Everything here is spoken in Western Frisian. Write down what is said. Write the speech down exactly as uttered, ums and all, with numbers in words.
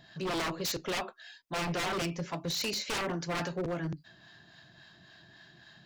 biologyske klok mei in deilingte fan persiis fjouwerentweintich oeren.